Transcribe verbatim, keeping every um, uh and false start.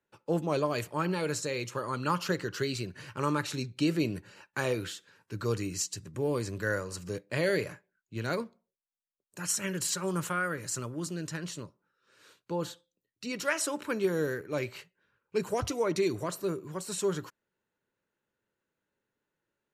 of my life, I'm now at a stage where I'm not trick-or-treating and I'm actually giving out the goodies to the boys and girls of the area, you know? That sounded so nefarious and it wasn't intentional. But do you dress up when you're like, like what do I do? What's the, what's the sort of